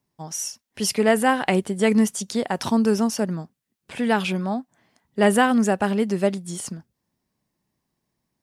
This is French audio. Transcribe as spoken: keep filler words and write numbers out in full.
France, puisque Lazare a été diagnostiqué à trente-deux ans seulement. Plus largement, Lazare nous a parlé de validisme.